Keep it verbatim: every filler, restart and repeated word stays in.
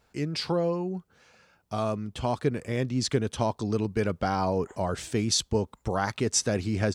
intro. Um, talking, Andy's going to talk a little bit about our Facebook brackets that he has